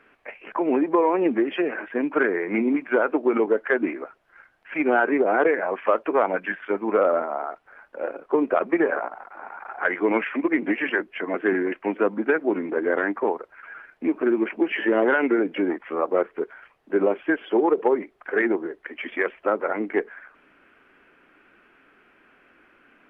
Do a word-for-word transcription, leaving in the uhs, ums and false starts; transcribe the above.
Il Comune di Bologna invece ha sempre minimizzato quello che accadeva, fino ad arrivare al fatto che la magistratura eh, contabile ha, ha riconosciuto che invece c'è, c'è una serie di responsabilità che vuole indagare ancora. Io credo che su questo ci sia una grande leggerezza da parte dell'assessore, poi credo che, che ci sia stata anche